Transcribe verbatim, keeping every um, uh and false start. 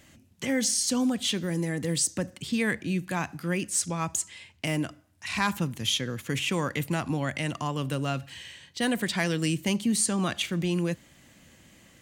There's so much sugar in there. There's, but here you've got great swaps and half of the sugar for sure, if not more, and all of the love. Jennifer Tyler Lee, thank you so much for being with